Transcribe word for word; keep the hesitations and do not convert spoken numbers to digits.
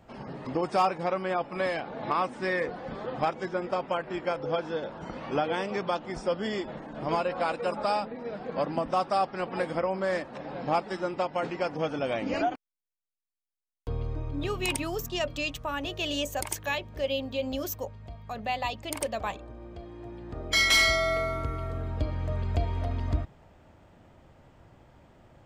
दो चार घर में अपने हाथ से भारतीय जनता पार्टी का ध्वज लगाएंगे। बाकी सभी हमारे कार्यकर्ता और मतदाता अपने अपने घरों में भारतीय जनता पार्टी का ध्वज लगाएंगे। न्यू वीडियोस की अपडेट पाने के लिए सब्सक्राइब करें इंडियन न्यूज को और बेल आइकन को दबाएं।